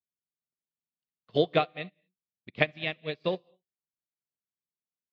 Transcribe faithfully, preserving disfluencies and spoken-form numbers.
Cole Guttman, Mackenzie Entwistle,